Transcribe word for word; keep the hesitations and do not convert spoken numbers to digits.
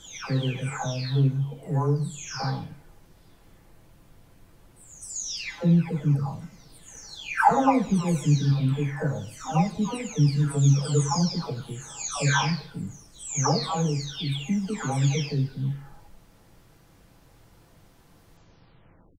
Ready to call you or fire. Finish the control. Otherwise, people think you can take first. All people think you can take the consequences of actions. What are the strategic ramifications